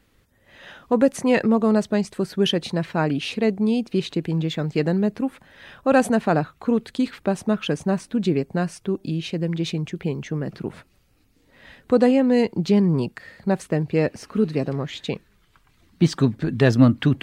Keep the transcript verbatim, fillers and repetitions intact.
Obecnie mogą nas Państwo słyszeć na fali średniej dwieście pięćdziesiąt jeden metrów oraz na falach krótkich w pasmach szesnaście, dziewiętnaście i siedemdziesiąt pięć metrów. Podajemy dziennik. Na wstępie skrót wiadomości. Biskup Desmond Tutu